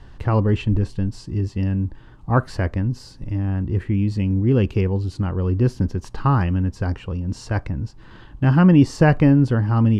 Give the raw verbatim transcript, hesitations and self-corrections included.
calibration distance is in arc seconds, and if you're using relay cables, it's not really distance, it's time, and it's actually in seconds. Now, how many seconds or how many